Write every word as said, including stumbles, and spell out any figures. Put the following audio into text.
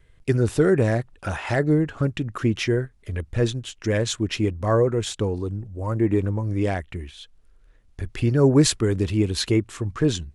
In the third act, a haggard, hunted creature in a peasant's dress which he had borrowed or stolen wandered in among the actors. Peppino whispered that he had escaped from prison.